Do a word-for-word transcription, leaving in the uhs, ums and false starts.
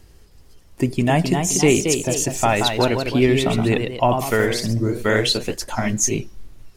The United, the United States, States specifies what appears on the obverse and reverse of its currency.